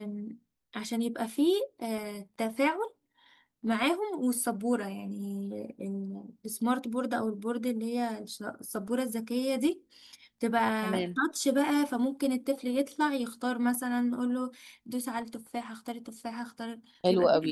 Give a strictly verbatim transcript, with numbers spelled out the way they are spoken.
عشان يبقى فيه آه، تفاعل معاهم والسبورة، يعني ال- السمارت بورد او البورد اللي هي الش- السبورة الذكية دي تبقى تمام. تاتش بقى. فممكن الطفل يطلع يختار، مثلا نقول له دوس على التفاحة، اختار التفاحة، اختار. حلو يبقى قوي.